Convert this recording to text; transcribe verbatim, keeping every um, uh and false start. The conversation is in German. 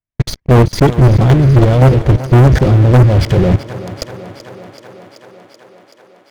Es produziert nur einige Jahre die Kostüme für andere Hersteller.